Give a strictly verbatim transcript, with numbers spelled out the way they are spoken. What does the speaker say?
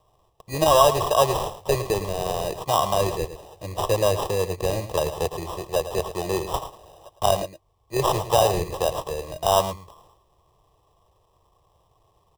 You know, I just, I just figured, uh, it's not a Moses until I saw the gameplay that like just released. And this is very interesting. Um,